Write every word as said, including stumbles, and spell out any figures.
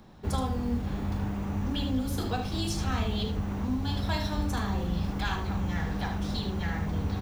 จนมินรู้สึกว่าพี่ชัยไม่ค่อยเข้าใจการทำงานกับทีมงานมิน